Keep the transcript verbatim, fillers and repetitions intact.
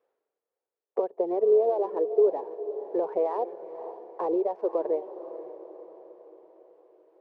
Por tener miedo a las alturas, flojear al ir a socorrer.